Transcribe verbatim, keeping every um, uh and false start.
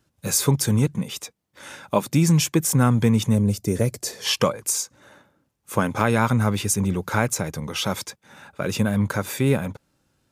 Es funktioniert nicht. Auf diesen Spitznamen bin ich nämlich direkt stolz. Vor ein paar Jahren habe ich es in die Lokalzeitung geschafft, weil ich in einem Café ein